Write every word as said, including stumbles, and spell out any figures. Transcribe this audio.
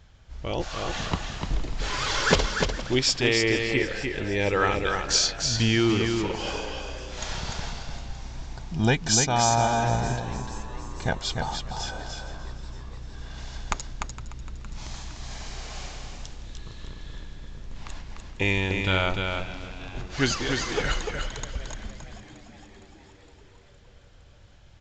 Well, well. We stayed here, here in the Adirondacks. Beautiful. Lakeside camp spot. And, uh, here's the, here's the, yeah, yeah.